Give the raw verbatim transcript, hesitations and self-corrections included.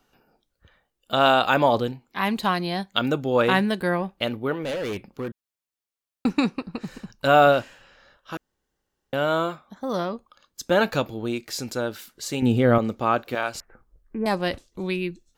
Uh, I'm Alden. I'm Tanya. I'm the boy. I'm the girl. And we're married. We're. uh, hi. Uh, Hello. It's been a couple weeks since I've seen you here on the podcast. Yeah, but we